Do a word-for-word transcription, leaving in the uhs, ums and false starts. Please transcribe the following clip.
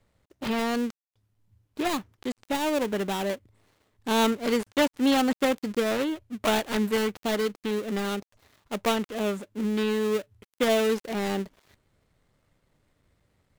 and yeah, just chat a little bit about it. Um, it is just me on the show today, but I'm very excited to announce a bunch of new shows and